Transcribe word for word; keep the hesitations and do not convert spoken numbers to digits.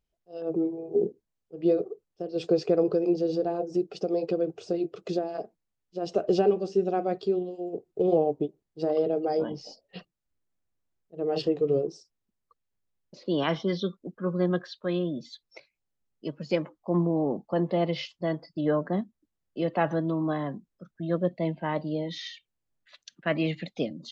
Um, havia certas coisas que eram um bocadinho exageradas e depois também acabei por sair porque já, já, está, já não considerava aquilo um hobby, já era mais, era mais rigoroso. Sim, às vezes o, o problema que se põe é isso. Eu, por exemplo, como quando era estudante de yoga, eu estava numa, porque o yoga tem várias, várias vertentes.